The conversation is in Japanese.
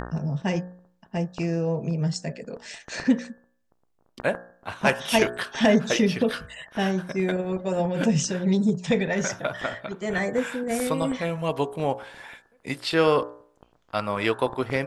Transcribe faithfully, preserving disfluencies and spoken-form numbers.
あの、配、配給を見ましたけど、えあは、配給か。配配給給を、か。配給を子供と一緒に見に行ったぐらいしか見てないですそのね。辺は僕も一応、あの予告編